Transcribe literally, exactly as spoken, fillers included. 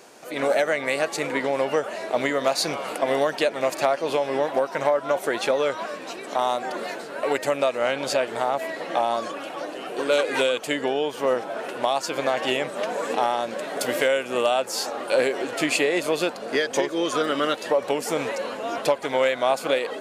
You know, everything they had seemed to be going over and we were missing and we weren't getting enough tackles on, we weren't working hard enough for each other, and we turned that around in the second half, and the, the two goals were massive in that game. And to be fair to the lads, uh, Touches was it? Yeah, two both, goals in a minute. Both of them tucked them away massively.